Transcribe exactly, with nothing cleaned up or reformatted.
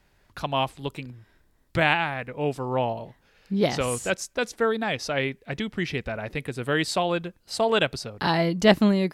come off looking bad overall. Yes. So that's that's very nice. I, I do appreciate that. I think it's a very solid solid episode. I definitely